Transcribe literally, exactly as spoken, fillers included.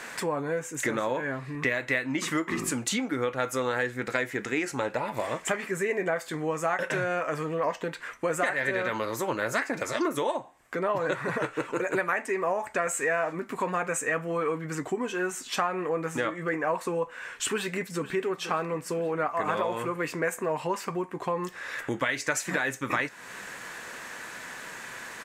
Tor, ne? Das ist genau, das, ja, ja. Hm. Der, der nicht wirklich zum Team gehört hat, sondern halt für drei, vier Drehs mal da war. Das habe ich gesehen, den Livestream, wo er sagte, also nur ein Ausschnitt, wo er sagte... Ja, der redet immer so, ne? Er sagte das immer so. Genau, ja. Und er meinte eben auch, dass er mitbekommen hat, dass er wohl irgendwie ein bisschen komisch ist, Chan, und dass ja. es über ihn auch so Sprüche gibt, so Pedo-Chan und so, und er genau. hat auch für irgendwelchen Messen auch Hausverbot bekommen. Wobei ich das wieder als Beweis...